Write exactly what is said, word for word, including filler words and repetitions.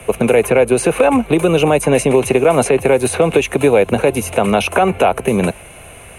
Набирайте Радиус эф эм, либо нажимайте на символ Telegram на сайте радиус эф эм точка би вай. Находите там наш контакт именно.